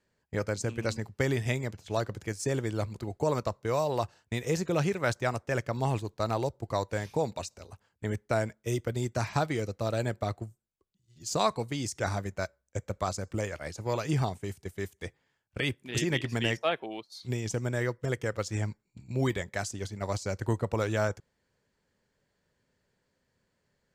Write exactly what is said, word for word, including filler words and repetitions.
Joten se pitäisi mm. niin pelin hengen pitäisi olla aika pitkälti selvitellä, mutta kun kolme tappioa alla, niin ei se kyllä hirveästi anna teillekään mahdollisuutta enää loppukauteen kompastella. Nimittäin eipä niitä häviöitä taida enempää kuin saako viiskään hävitä, että pääsee playereihin. Se voi olla ihan viisikymmentä viisikymmentä. Riippuu. Niin, siinäkin viisi, menee, viisi tai kuusi. Niin, se menee jo melkeinpä siihen muiden käsiin jo siinä vaiheessa, että kuinka paljon jää